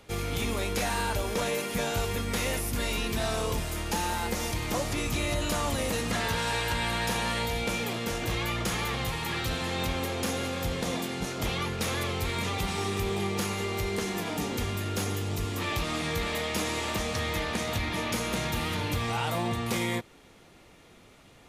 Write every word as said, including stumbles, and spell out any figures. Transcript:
You ain't gotta wake up and miss me, no. I hope you get lonely tonight. I don't care.